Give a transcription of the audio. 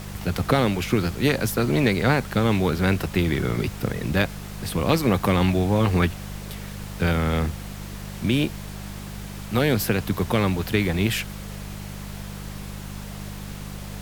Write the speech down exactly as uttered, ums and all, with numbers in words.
Tehát a Columbo sorozat, ugye ezt az mindenki, hát Columbo, ez ment a tévében, mit tudom én, de szóval az van a Columboval, hogy ö, mi nagyon szerettük a Columbot régen is,